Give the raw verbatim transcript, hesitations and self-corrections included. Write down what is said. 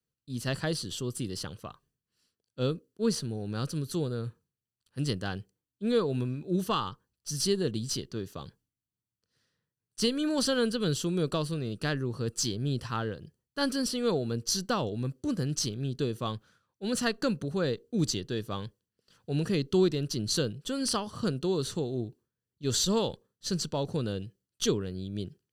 乙才开始说自己的想法。而为什么我们要这么做呢？很简单，因为我们无法直接的理解对方。解密陌生人这本书没有告诉你该如何解密他人，但正是因为我们知道我们不能解密对方，我们才更不会误解对方。我们可以多一点谨慎，就能少很多的错误，有时候甚至包括能救人一命。